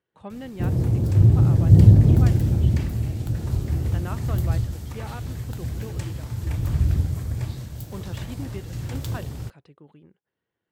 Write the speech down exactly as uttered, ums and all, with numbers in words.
kommenden Jahr zunächst unverarbeitete Schweinefleisch geben. Danach sollen weitere Tierarten, Produkte und Lieder. Unterschieden wird in fünf Haltungskategorien.